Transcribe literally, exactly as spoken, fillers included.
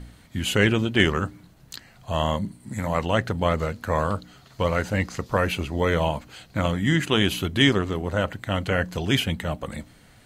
you say to the dealer, um, you know, I'd like to buy that car, but I think the price is way off. Now, usually it's the dealer that would have to contact the leasing company